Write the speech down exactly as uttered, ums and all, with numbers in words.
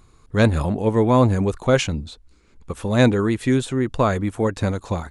Rehnhjelm overwhelmed him with questions, but Falander refused to reply before ten o'clock.